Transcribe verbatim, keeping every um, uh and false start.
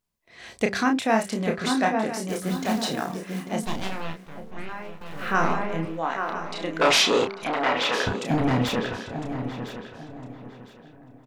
The contrast in their perspectives is intentional, as they how and what to negotiate and manage your contract.